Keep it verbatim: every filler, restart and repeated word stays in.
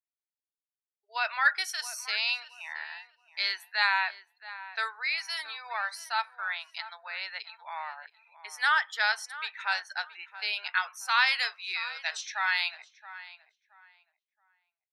What Marcus is what saying Marcus is here saying is that, is that the reason the you reason are suffering you are in the way that you are is not just not because just of the because thing of outside of you that's trying, that's trying